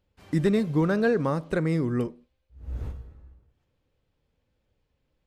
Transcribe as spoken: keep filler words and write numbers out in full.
ഇതിന് ഗുണങ്ങൾ മാത്രമേ ഉള്ളൂ.